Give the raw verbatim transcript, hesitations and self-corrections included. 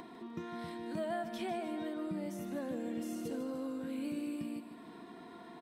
Love came and whispered a story.